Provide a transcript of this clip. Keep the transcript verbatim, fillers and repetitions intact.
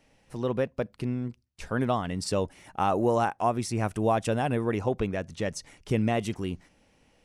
a little bit, but can turn it on. And so uh, we'll obviously have to watch on that, and everybody hoping that the Jets can magically